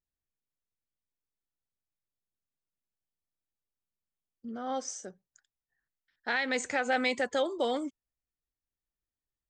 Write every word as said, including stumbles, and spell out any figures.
Nossa. Ai, mas casamento é tão bom.